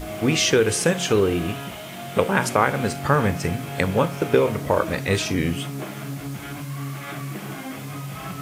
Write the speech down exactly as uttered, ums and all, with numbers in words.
we should essentially, the last item is permitting, and once the building department issues